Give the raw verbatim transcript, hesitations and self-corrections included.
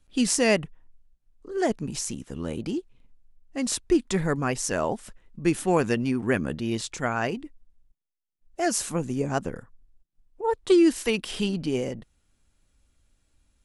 He said, "Let me see the lady, and speak to her myself before the new remedy is tried." As for the other, what do you think he did?